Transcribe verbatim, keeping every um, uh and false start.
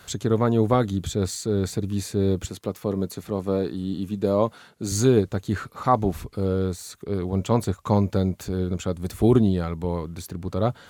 przekierowanie uwagi przez serwisy, przez platformy cyfrowe i, i wideo z takich hubów z, łączących content, na przykład wytwórni albo dystrybutora,